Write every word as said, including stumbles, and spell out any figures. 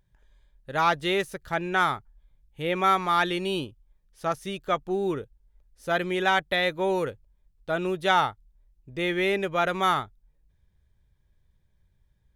Rajesh Khanna, Hema Malini, Shashi Kapoor, Sharmila Tagore, Tanuja, Deven Verma.